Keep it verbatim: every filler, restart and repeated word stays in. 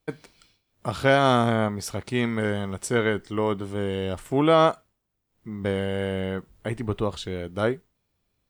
אחרי המשחקים נצרת, לוד ואפולה, הייתי בטוח שדי.